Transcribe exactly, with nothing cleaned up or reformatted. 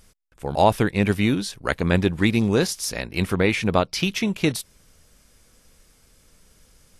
For author interviews, recommended reading lists, and information about teaching kids